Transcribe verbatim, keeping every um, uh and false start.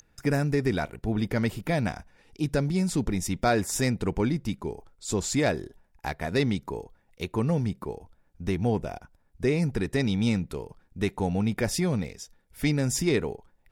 grande de la República Mexicana y también su principal centro político, social, académico, económico, de moda, de entretenimiento, de comunicaciones, financiero,